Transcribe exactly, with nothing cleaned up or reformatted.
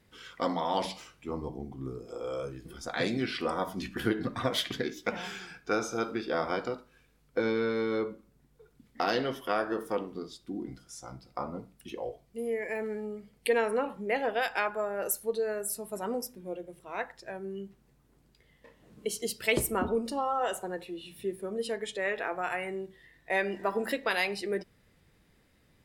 Am Arsch, die haben wir was eingeschlafen, die blöden Arschlöcher. Ja. Das hat mich erheitert. Äh, eine Frage fandest du interessant, Anne? Ich auch. Nee, ähm, genau, es sind noch mehrere, aber es wurde zur Versammlungsbehörde gefragt. Ähm, ich ich breche es mal runter, es war natürlich viel förmlicher gestellt, aber ein, ähm, warum kriegt man eigentlich immer die